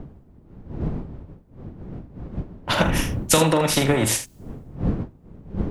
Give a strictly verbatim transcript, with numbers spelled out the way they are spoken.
中东西可以吃。